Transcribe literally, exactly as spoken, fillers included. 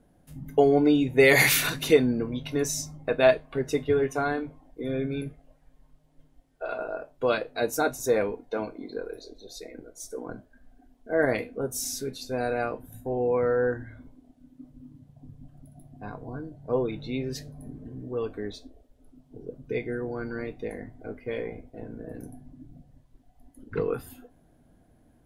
only their fucking weakness at that particular time. You know what I mean? Uh, but it's not to say I don't use others. I'm just saying that's the one. Alright, let's switch that out for that one. Holy Jesus Willikers. There's a bigger one right there. Okay, and then go with